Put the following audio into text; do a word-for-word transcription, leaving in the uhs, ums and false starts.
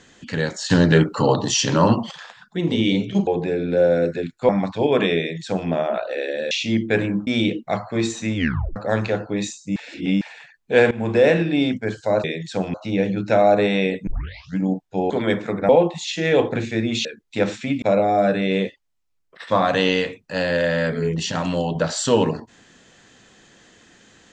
creazione del codice, no? Quindi tu del, del programmatore, insomma, eh, riesci per invii a questi, anche a questi eh, modelli per fare, insomma, ti aiutare nel sviluppo come programma codice o preferisci ti affidi a imparare a fare, ehm, diciamo, da solo?